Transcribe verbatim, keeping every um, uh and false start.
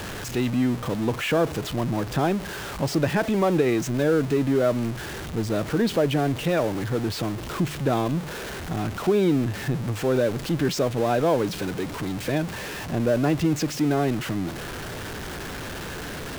debut called Look Sharp. That's One More Time. Also the Happy Mondays, and their debut album was uh, produced by John Cale, and we heard their song Kuf Dam. Uh, Queen, before that with Keep Yourself Alive, always been a big Queen fan. And uh, nineteen sixty-nine from